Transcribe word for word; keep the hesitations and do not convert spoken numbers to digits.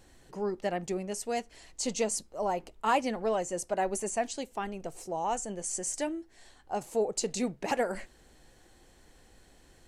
group that I'm doing this with to just like, I didn't realize this, but I was essentially finding the flaws in the system uh, for to do better.